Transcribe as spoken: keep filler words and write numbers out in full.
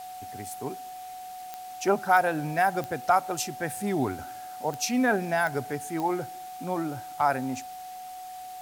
Anticristul, cel care îl neagă pe Tatăl și pe Fiul. Oricine îl neagă pe Fiul, nu-l are nici